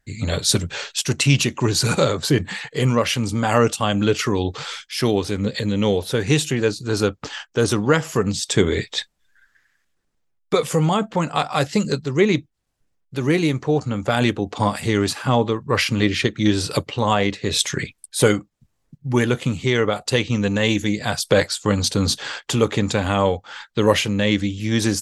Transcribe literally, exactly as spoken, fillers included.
you know, sort of strategic reserves in in Russia's maritime littoral shores in the in the north. So history, there's there's a there's a reference to it. But from my point, I, I think that the really the really important and valuable part here is how the Russian leadership uses applied history. So we're looking here about taking the Navy aspects, for instance, to look into how the Russian Navy uses